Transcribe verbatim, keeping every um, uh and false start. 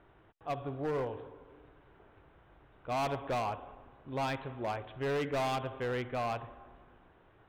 of the world. God of God, light of light, very God of very God,